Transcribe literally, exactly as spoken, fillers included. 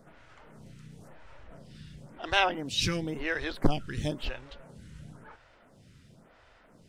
I'm having him show me here his comprehension.